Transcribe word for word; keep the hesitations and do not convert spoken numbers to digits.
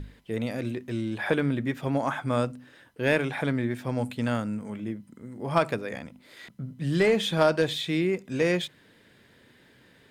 يعني ال- الحلم اللي بيفهمه أحمد غير الحلم اللي بيفهمه كنان، واللي وهكذا يعني. ليش هذا الشيء؟ ليش